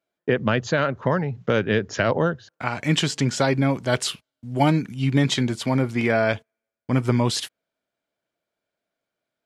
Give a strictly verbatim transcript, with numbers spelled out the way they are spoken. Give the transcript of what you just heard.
It might sound corny, but it's how it works. Uh, interesting side note. That's one you mentioned. It's one of the uh, one of the most